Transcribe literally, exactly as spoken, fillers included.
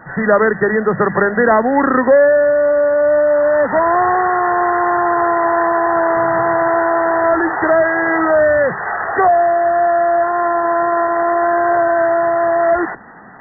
Chilaver queriendo sorprender a Burgos. ¡Gol! ¡Increíble! ¡Gol!